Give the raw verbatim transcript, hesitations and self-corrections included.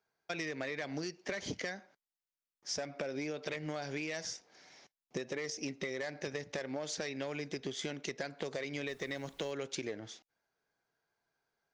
y de manera muy trágica se han perdido tres nuevas vidas de tres integrantes de esta hermosa y noble institución que tanto cariño le tenemos todos los chilenos.